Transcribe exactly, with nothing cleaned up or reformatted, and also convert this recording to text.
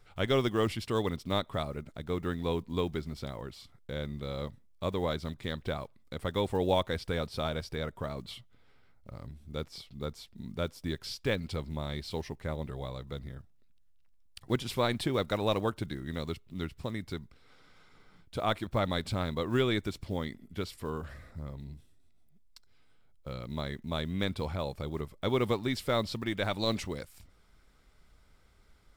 I go to the grocery store when it's not crowded. I go during low low business hours, and uh, otherwise I'm camped out. If I go for a walk, I stay outside. I stay out of crowds. Um, that's that's that's the extent of my social calendar while I've been here, which is fine too. I've got a lot of work to do. You know, there's there's plenty to to occupy my time. But really, at this point, just for um, uh, my my mental health, I would have I would have at least found somebody to have lunch with.